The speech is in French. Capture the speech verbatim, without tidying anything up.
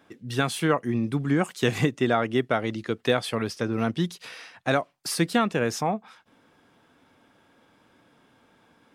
Bien sûr, une doublure qui avait été larguée par hélicoptère sur le stade olympique. Alors, ce qui est intéressant,